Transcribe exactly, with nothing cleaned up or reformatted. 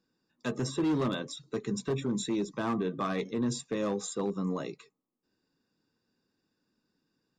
At the city limits, the constituency is bounded by Innisfail Sylvan Lake.